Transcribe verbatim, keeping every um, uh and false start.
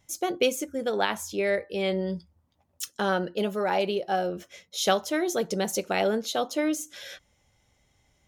spent basically the last year in um, in a variety of shelters, like domestic violence shelters.